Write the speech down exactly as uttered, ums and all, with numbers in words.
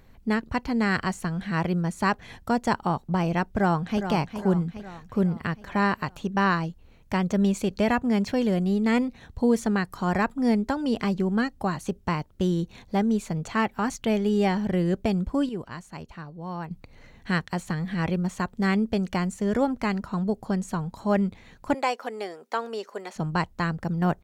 นักพัฒนาอสังหาริมทรัพย์ก็จะออกใบรับรองให้แก่คุณคุณอัคราอธิบายการจะมีสิทธิ์ได้รับเงินช่วยเหลือนี้นั้นผู้สมัครขอรับเงินต้องมีอายุมากกว่าสิบแปดปีและมีสัญชาติออสเตรเลียหรือเป็นผู้อยู่อาศัยถาวรหากอสังหาริมทรัพย์นั้นเป็นการซื้อร่วมกันของบุคคลสองคนคนใดคนหนึ่งต้องมีคุณสมบัติตามกำหนด